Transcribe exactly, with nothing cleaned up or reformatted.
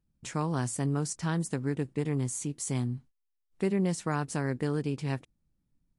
troll us, and most times the root of bitterness seeps in. Bitterness robs our ability to have